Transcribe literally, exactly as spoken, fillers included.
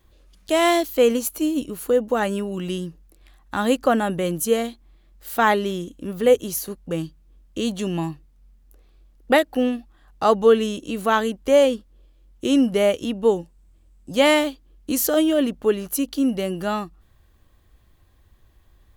Kɛɛ felisti ifue bua nyi wuli Henri Konan-Bendiɛ fali nvle isukpɛ ijumɔ. Kpɛkun ɔboli ivoirité indɛ Ibo yɛ isɔnyoli politique indɛngän.